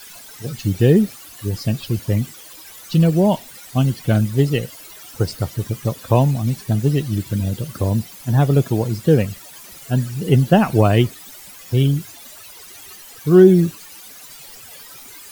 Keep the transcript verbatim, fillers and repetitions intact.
What do you do? You essentially think, do you know what? I need to go and visit chris dufflett dot com, I need to go and visit youpreneur dot com and have a look at what he's doing. And in that way, he, through